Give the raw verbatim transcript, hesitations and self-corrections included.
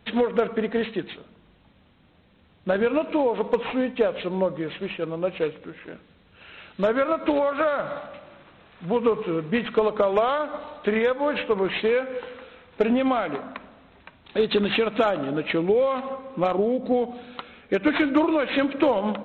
Может даже перекреститься. Наверное, тоже подсуетятся многие священноначальствующие. Наверное, тоже будут бить в колокола, требовать, чтобы все принимали эти начертания на чело, на руку. Это очень дурной симптом.